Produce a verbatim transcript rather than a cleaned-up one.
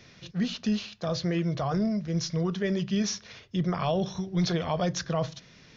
Wichtig, dass wir eben dann, wenn es notwendig ist, eben auch unsere Arbeitskraft